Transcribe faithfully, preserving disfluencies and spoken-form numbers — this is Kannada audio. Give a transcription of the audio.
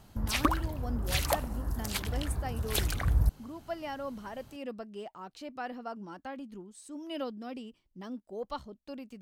ನಾನಿರೋ ಒಂದ್ ವಾಟ್ಸಾಪ್ ಗ್ರೂಪ್‌ನ ನಿರ್ವಹಿಸ್ತಾ ಇರೋರು ಗ್ರೂಪಲ್ ಯಾರೋ ಭಾರತೀಯ್ರ ಬಗ್ಗೆ ಆಕ್ಷೇಪಾರ್ಹವಾಗ್ ಮಾತಾಡಿದ್ರು ಸುಮ್ನಿರೋದ್ ನೋಡಿ ನಂಗ್ ಕೋಪ ಹೊತ್ತುರಿತಿದೆ.